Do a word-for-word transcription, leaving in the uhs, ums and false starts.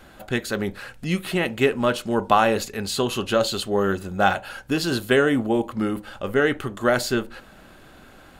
picks. I mean, you can't get much more biased and social justice warrior than that. This is very woke move, a very progressive